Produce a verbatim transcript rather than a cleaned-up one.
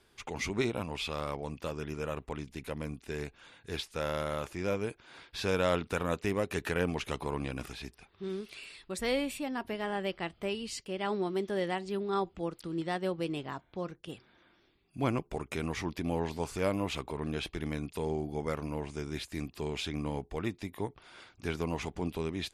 consumir, a nosa vontade de liderar políticamente esta cidade, ser a alternativa que creemos que a Coruña necesita. Mm. Vostede dicía na pegada de cartéis que era un momento de darlle unha oportunidade ao B N G. Por que? Bueno, porque nos últimos doce anos a Coruña experimentou gobernos de distinto signo político. Desde o noso punto de vista,